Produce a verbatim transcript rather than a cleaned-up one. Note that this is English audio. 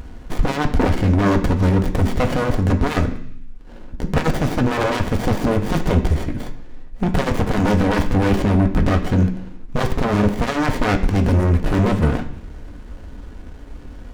small portion relatively of the constituents of the blood. The process of neurolysis in existing tissues, impossible by the restoration and reproduction, must go on far less rapidly than in the liver.